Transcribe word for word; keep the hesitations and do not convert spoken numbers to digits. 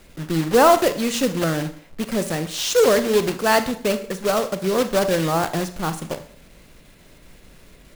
Be well that you should learn, because I'm sure you will be glad to think as well of your brother-in-law as possible.